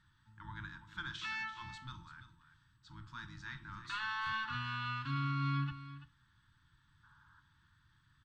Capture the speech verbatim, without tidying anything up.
and we're going to finish on this middle A. So we play these eight notes.